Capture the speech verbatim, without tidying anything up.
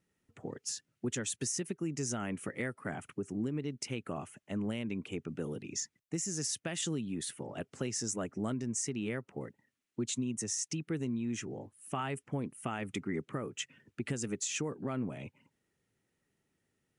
ports, which are specifically designed for aircraft with limited takeoff and landing capabilities. This is especially useful at places like London City Airport, which needs a steeper than usual five point five degree approach because of its short runway